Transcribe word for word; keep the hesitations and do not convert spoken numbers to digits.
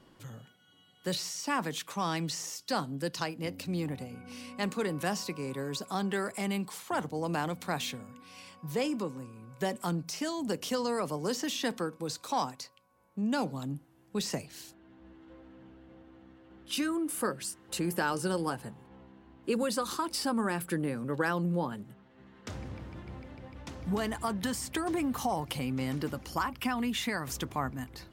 The savage crime stunned the tight-knit community and put investigators under an incredible amount of pressure. They believed that until the killer of Alyssa Shippert was caught, no one was safe. June first, two thousand eleven. It was a hot summer afternoon around one, when a disturbing call came in to the Platte County Sheriff's Department.